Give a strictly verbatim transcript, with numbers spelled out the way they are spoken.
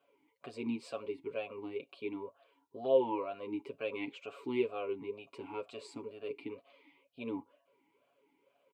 because they need somebody to bring, like, you know, lore, and they need to bring extra flavour, and they need to have just somebody that can, you know,